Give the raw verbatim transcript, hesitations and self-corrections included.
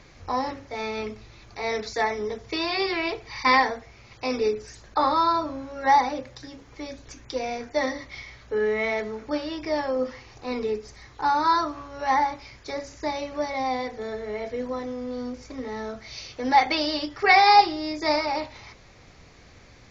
own thing, and I'm starting to figure it out, and it's alright. Keep it together wherever we go, and it's alright. Just say whatever everyone needs to know. It might be crazy,